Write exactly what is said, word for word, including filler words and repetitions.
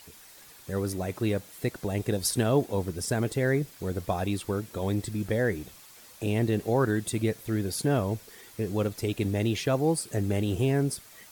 There was likely a thick blanket of snow over the cemetery where the bodies were going to be buried. And in order to get through the snow, it would have taken many shovels and many hands